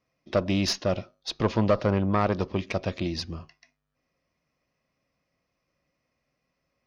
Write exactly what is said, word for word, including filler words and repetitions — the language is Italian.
La città di Istar, sprofondata nel mare dopo il cataclisma.